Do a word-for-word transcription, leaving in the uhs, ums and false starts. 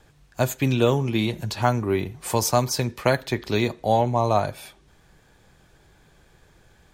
I've been lonely and hungry for something practically all my life.